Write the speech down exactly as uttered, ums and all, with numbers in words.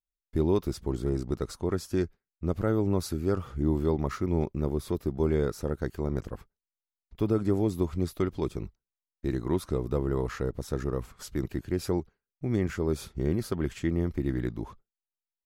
Пилот, используя избыток скорости, направил нос вверх и увел машину на высоты более сорока километров. Туда, где воздух не столь плотен. Перегрузка, вдавливавшая пассажиров в спинки кресел, уменьшилась, и они с облегчением перевели дух.